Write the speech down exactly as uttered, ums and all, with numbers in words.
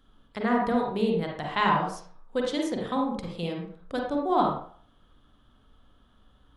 And I don't mean at the house, which isn't home to him, but the wall.